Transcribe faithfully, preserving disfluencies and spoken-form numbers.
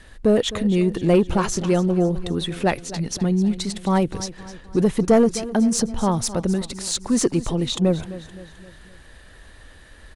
birch canoe that lay placidly on the water was reflected in its minutest fibres with a fidelity unsurpassed by the most exquisitely polished mirror.